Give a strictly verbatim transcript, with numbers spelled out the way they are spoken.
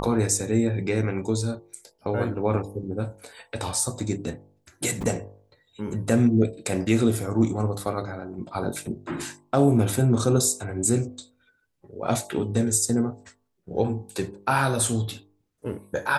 قرية سرية جاية من جوزها، هو اللي ايوه. ورا الفيلم ده. اتعصبت جدا جدا، مم. الدم كان بيغلي في عروقي وانا بتفرج على على الفيلم. اول ما الفيلم خلص انا نزلت، وقفت قدام السينما، وقمت بأعلى صوتي، مم. بأعلى